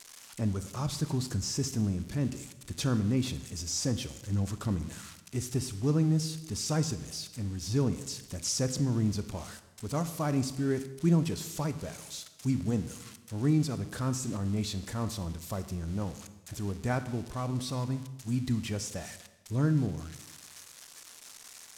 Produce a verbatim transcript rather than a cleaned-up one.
And with obstacles consistently impending, determination is essential in overcoming them. It's this willingness, decisiveness, and resilience that sets Marines apart. With our fighting spirit, we don't just fight battles, we win them. Marines are the constant our nation counts on to fight the unknown. And through adaptable problem solving, we do just that. Learn more